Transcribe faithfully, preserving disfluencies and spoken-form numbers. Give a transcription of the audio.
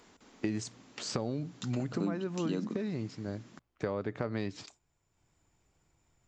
eles são muito mais evoluídos que a gente, né? Teoricamente.